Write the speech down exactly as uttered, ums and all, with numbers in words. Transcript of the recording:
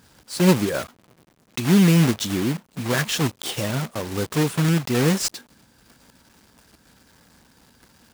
Sylvia, do you mean that you, you actually care a little for me, dearest?